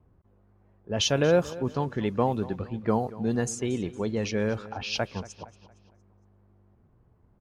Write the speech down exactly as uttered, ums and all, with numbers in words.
La chaleur autant que les bandes de brigands menaçaient les voyageurs à chaque instant.